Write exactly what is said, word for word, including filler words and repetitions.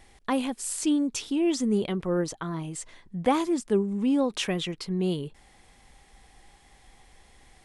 I have seen tears in the Emperor's eyes. That is the real treasure to me.